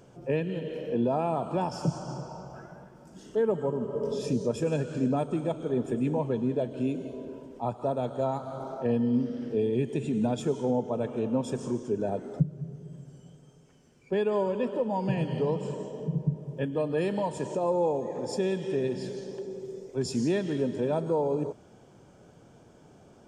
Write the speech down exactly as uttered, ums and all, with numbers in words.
en la plaza, pero por situaciones climáticas preferimos venir aquí a estar acá en eh, este gimnasio como para que no se frustre el acto. Pero en estos momentos, en donde hemos estado presentes, recibiendo y entregando